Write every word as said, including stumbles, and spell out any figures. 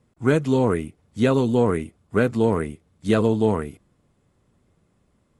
Red lorry, yellow lorry, red lorry, yellow lorry.